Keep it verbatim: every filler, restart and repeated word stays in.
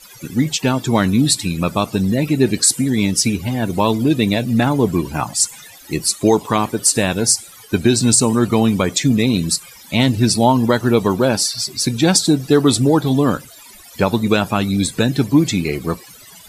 reached out to our news team about the negative experience he had while living at Malibu House, its for-profit status, the business owner going by two names, and his long record of arrests suggested there was more to learn. W F I U's Benta Boutier reported.